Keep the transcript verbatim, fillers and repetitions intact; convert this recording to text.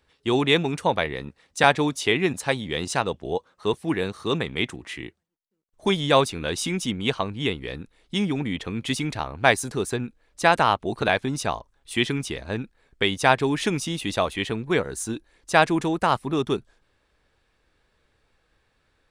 由联盟创办人、加州前任参议员夏勒伯和夫人何美梅主持。会议邀请了《星际迷航》女演员、英勇旅程执行长麦斯特森、加大伯克莱分校学生简恩、北加州圣心学校学生威尔斯、加州州大福勒顿。